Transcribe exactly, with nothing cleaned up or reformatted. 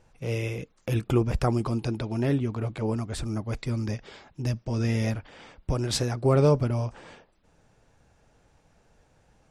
Eh, el club está muy contento con él. Yo creo que bueno, que es una cuestión de, de poder ponerse de acuerdo, pero